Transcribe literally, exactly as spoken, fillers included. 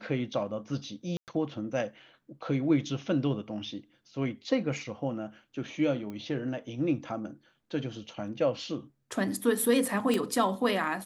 可以找到自己依托存在，可以为之奋斗的东西。所以这个时候呢，就需要有一些人来引领他们，这就是传教士。传，所以所以才会有教会啊，